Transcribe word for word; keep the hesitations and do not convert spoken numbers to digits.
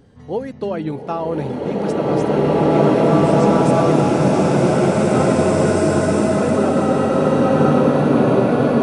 O ito ay yung tao na hindi basta-basta nakikinig sa sinasabi ng